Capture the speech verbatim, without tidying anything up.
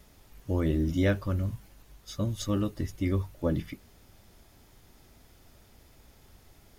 o el diácono son sólo testigos cualificados.